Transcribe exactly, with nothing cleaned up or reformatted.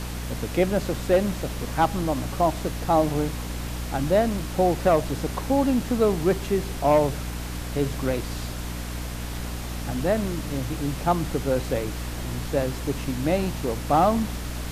the forgiveness of sins that would happen on the cross of Calvary. And then Paul tells us, according to the riches of his grace. And then he comes to verse eight, and he says, that she may to abound